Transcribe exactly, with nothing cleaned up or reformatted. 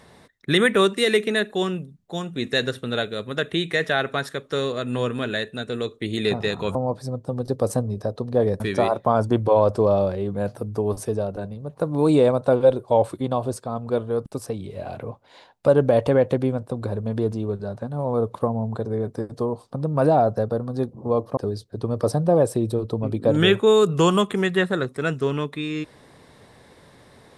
Limit होती है, लेकिन यार कौन कौन पीता है दस पंद्रह कप? मतलब ठीक है, चार पांच कप तो नॉर्मल है, इतना तो लोग पी ही लेते हैं हाँ ऑफिस मतलब मुझे पसंद नहीं था। तुम क्या कहते हो? कॉफी भी। चार पांच भी बहुत हुआ भाई, मैं तो दो से ज्यादा नहीं। मतलब वही है, मतलब अगर ऑफ इन ऑफिस काम कर रहे हो तो सही है यार वो। पर बैठे बैठे भी मतलब घर में भी अजीब हो जाता है ना वर्क फ्रॉम होम करते करते, तो मतलब मजा आता है। पर मुझे वर्क फ्रॉम इस पे तुम्हें पसंद है वैसे ही जो तुम अभी कर रहे मेरे हो? को दोनों की, मुझे ऐसा लगता है ना, दोनों की